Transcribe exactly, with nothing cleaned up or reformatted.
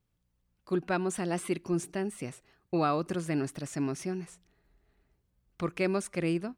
Culpamos a las circunstancias o a otros de nuestras emociones. Porque hemos creído